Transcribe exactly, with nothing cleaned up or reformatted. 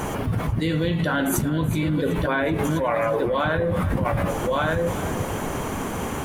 They went on smoking the pipe for a while, for a while.